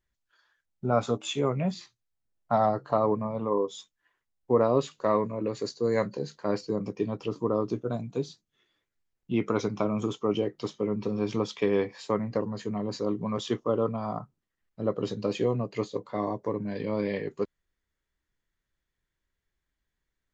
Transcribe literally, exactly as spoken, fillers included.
las opciones a cada uno de los jurados, cada uno de los estudiantes. Cada estudiante tiene otros jurados diferentes y presentaron sus proyectos, pero entonces los que son internacionales, algunos sí fueron a, a la presentación, otros tocaba por medio de pues,